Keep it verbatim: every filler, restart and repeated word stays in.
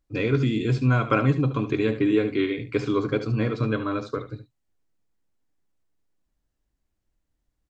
negros y es una, para mí es una tontería que digan que, que los gatos negros son de mala suerte.